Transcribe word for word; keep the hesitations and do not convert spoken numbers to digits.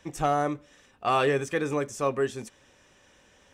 time. Uh, yeah, this guy doesn't like the celebrations.